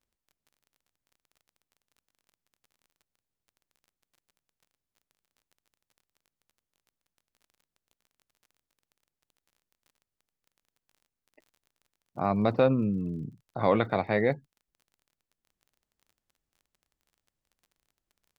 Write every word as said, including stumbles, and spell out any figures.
عامة هقول لك على حاجة.